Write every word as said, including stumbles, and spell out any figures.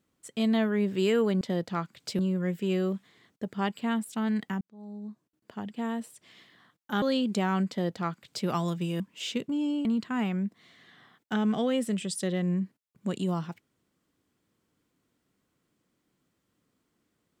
in a review and to talk to you review the podcast on Apple Podcasts. I'm really down to talk to all of you. Shoot me anytime. I'm always interested in what you all have to